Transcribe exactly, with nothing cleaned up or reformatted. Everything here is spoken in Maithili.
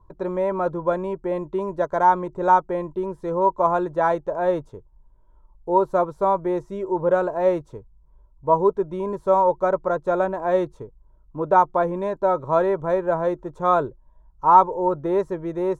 क्षेत्रमे मधुबनी पेंटिंग, जकरा मिथिला पेंटिंग सेहो कहल जाइत अछि, ओ सबसँ बेसी उभरल अछि। बहुत दिनसँ ओकर प्रचलन अछि, मुदा पहिने तऽ घरे भरि रहैत छल, आब ओ देश विदेश